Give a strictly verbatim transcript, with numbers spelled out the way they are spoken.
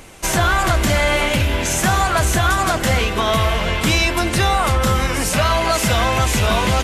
Solo day, solo solo day boy. 기분 좋은 solo solo solo